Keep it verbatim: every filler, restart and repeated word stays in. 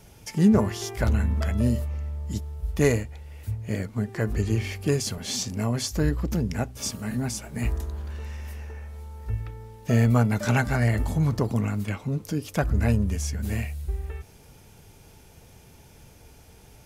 次の日かなんかに行って、えー、もう一回ベリフィケーションし直しということになってしまいましたね。でまあなかなかね混むとこなんで本当行きたくないんですよね。